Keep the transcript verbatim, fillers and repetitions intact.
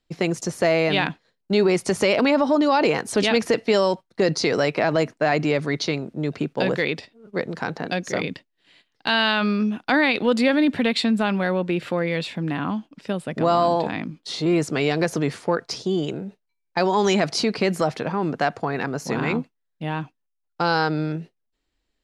things to say and yeah. new ways to say it. And we have a whole new audience, which yep. makes it feel good too. Like I like the idea of reaching new people Agreed. with written content. Agreed. So. Um, all right. Well, do you have any predictions on where we'll be four years from now? It feels like a well, long time. Geez, my youngest will be fourteen. I will only have two kids left at home at that point, I'm assuming. Wow. Yeah. Um,